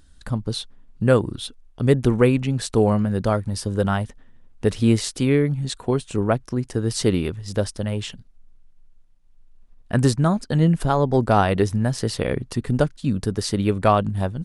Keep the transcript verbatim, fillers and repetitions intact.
compass, knows, amid the raging storm and the darkness of the night, that he is steering his course directly to the city of his destination. And is not an infallible guide as necessary to conduct you to the city of God in heaven?